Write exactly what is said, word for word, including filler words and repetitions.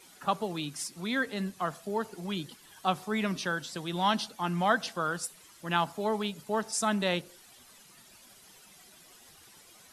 couple weeks. We're in our fourth week of Freedom Church. So we launched on March first. We're now four week, fourth Sunday.